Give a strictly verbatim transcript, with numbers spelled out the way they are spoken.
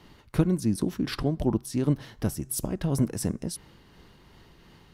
können Sie so viel Strom produzieren, dass Sie zweitausend S M S